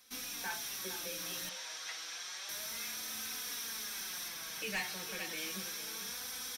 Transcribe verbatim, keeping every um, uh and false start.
That's the thing. He's actually pretty big.